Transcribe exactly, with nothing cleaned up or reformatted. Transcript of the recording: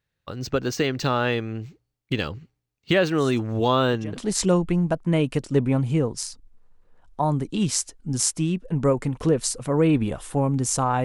ones, but at the same time, you know, he hasn't really won. Gently sloping but naked Libyan hills. On the east, the steep and broken cliffs of Arabia form the side